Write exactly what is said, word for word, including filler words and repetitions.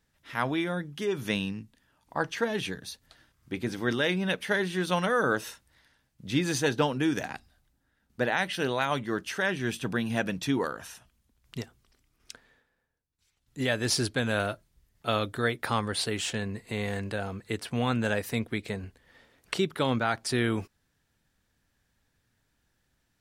how we are giving our treasures. Because if we're laying up treasures on earth, Jesus says don't do that. But actually allow your treasures to bring heaven to earth. Yeah. Yeah, this has been a, a great conversation, and um, it's one that I think we can keep going back to.